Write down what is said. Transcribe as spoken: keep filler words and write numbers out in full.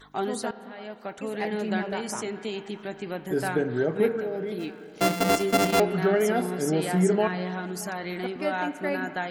अनुसंधाय कठोरेण दण्डयिष्यन्ते इति प्रतिबद्धता व्यक्तवती।